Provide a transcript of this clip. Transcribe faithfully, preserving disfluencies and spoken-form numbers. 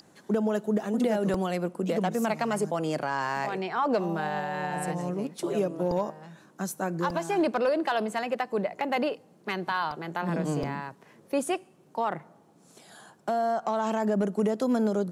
Udah mulai kudaan udah, juga udah mulai berkuda. Tapi mereka masih poni ride. Poni, oh gemes. Oh, lucu ya, Bo. Astaga. Apa sih yang diperluin kalau misalnya kita kuda? Kan tadi mental, mental hmm. harus siap. Fisik, core. Uh, olahraga berkuda tuh menurut